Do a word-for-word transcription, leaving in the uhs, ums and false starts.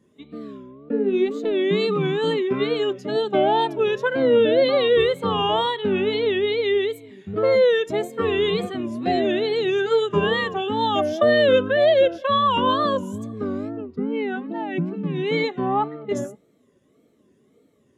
是为了to that which is on is it is reasons will that love should be trust. Do you make me happy?